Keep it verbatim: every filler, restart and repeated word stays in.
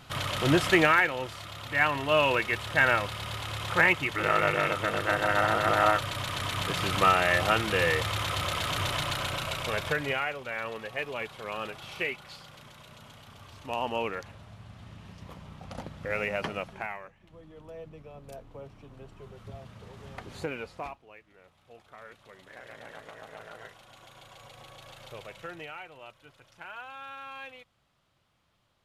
when this thing idles down low, it gets kind of cranky. This is my Hyundai. When I turn the idle down, when the headlights are on, it shakes. Small motor. Barely has enough power. Where you're landing on that question, Mister McDonald. Instead of a stoplight and the whole car is going. So if I turn the idle up just a tiny